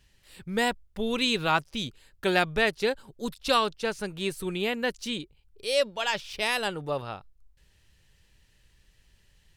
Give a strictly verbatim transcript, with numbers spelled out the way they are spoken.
में पूरी राती क्लबै च उच्चा-उच्चा संगीत सुनियै नच्ची। एह् बड़ा शैल अनुभव हा।